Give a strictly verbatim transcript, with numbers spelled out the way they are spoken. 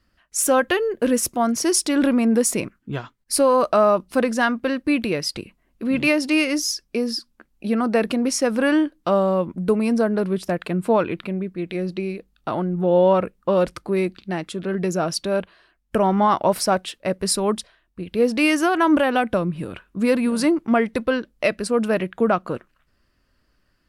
certain responses still remain the same. Yeah. So, uh, for example, P T S D. P T S D mm. is, is, you know, there can be several uh, domains under which that can fall. It can be P T S D on war, earthquake, natural disaster, trauma of such episodes. P T S D is an umbrella term here. We are using multiple episodes where it could occur.